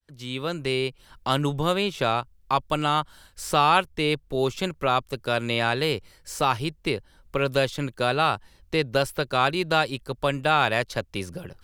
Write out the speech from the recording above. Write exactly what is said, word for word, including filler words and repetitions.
जीवन दे अनुभवें शा अपना सार ते पोशन प्राप्त करने आह्‌ले साहित्य, प्रदर्शन कला ते दस्तकारी दा इक भंडार ऐ छत्तीसगढ़।